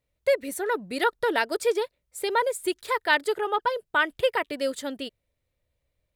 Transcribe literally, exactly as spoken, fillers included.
ମତେ ଭୀଷଣ ବିରକ୍ତ ଲାଗୁଛି ଯେ ସେମାନେ ଶିକ୍ଷା କାର୍ଯ୍ୟକ୍ରମ ପାଇଁ ପାଣ୍ଠି କାଟିଦେଉଛନ୍ତି।